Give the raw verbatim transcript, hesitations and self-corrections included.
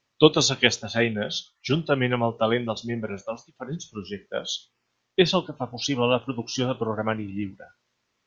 Totes aquestes eines, juntament amb el talent dels membres dels diferents projectes, és el que fa possible la producció de programari lliure.